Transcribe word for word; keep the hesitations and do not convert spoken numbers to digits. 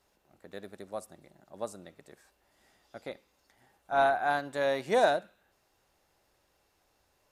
Okay, derivative was negative, wasn't negative. Okay, uh, and uh, here